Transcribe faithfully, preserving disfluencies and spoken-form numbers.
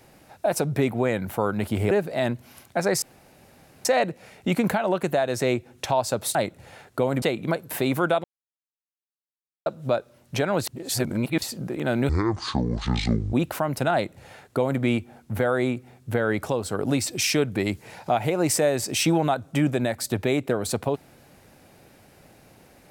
That's a big win for Nikki Haley. And as I said, you can kind of look at that as a toss-up site. Going to state, you might favor Donald Trump, but generally, you know, New Hampshire, which is a week from tonight, going to be very, very close, or at least should be. Uh, Haley says she will not do the next debate. There was supposed